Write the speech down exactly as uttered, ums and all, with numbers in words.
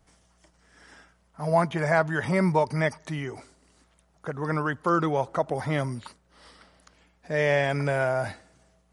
I want you to have your hymn book next to you, because we're going to refer to a couple hymns. And uh,